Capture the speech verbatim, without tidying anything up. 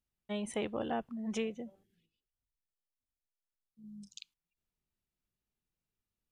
नहीं, सही बोला आपने। जी, जी।